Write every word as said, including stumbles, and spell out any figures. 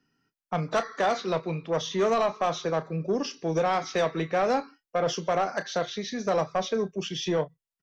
En cap cas la puntuació de la fase de concurs podrà ser aplicada per a superar exercicis de la fase d'oposició.